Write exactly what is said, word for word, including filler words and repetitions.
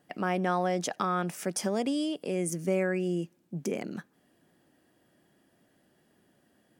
My knowledge on fertility is very dim.